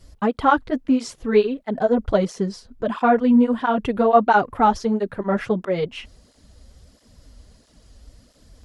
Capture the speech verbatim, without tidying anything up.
I talked at these three and other places, but hardly knew how to go about crossing the commercial bridge.